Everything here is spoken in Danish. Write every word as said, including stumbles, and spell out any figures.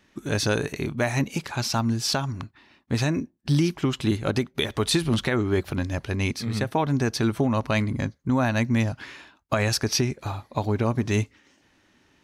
altså, hvad han ikke har samlet sammen. Hvis han lige pludselig, og det, ja, på et tidspunkt skal vi jo væk fra den her planet, så mm. hvis jeg får den der telefonopringning, at nu er han ikke mere, og jeg skal til at, at rydde op i det,